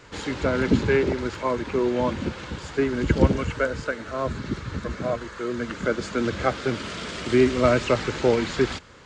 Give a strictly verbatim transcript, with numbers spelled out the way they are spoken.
Sutai Lip Stadium was Hartlepool one, Stevenage one. Much better second half from Hartlepool. Nicky Featherstone, the captain, for the equaliser after forty-six.